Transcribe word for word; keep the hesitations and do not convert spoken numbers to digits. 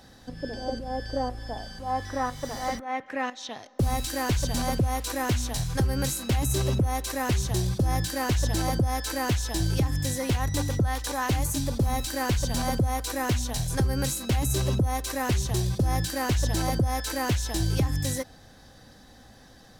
Black Russia, Black Russia, Black Russia, Black Russia, Black Russia. Новый Мерседес это Black Russia, Black Russia, Black Russia. Яхты за ярд это Black Russia, это Black Russia, Black Russia. Новый Мерседес это Black Russia, Black Russia, Black Russia. Яхты за